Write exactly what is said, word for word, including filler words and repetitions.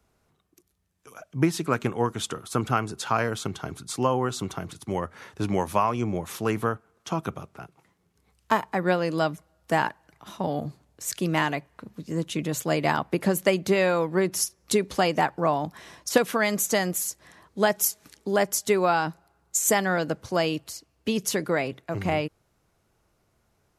basically like an orchestra. Sometimes it's higher, sometimes it's lower, sometimes it's more, there's more volume, more flavor. Talk about that. I, I really love that whole schematic that you just laid out, because they do, roots do play that role. So for instance, let's let's do a center of the plate. Beats are great, okay? Mm-hmm.